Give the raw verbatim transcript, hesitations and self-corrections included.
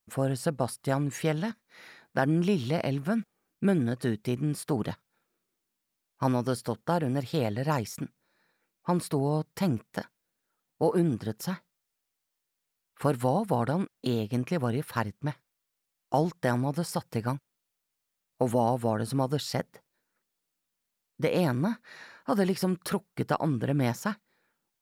for Sebastianfjellet, der den lille elven munnet ut i den store. Han hadde stått der under hele reisen. Han sto og tenkte, og undret seg. For hva var det han egentlig var i ferd med? Alt det han hadde satt i gang. Og hva var det som hadde skjedd? Det ene hadde liksom trukket det andre med seg,